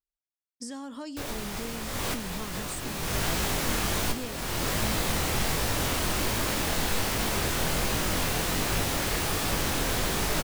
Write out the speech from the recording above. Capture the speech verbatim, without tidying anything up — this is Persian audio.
زارهای عمده اینها هستند. یک.